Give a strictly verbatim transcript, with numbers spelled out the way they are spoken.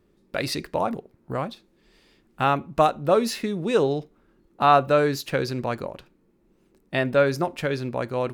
basic Bible, right? Um, but those who will are those chosen by God. And those not chosen by God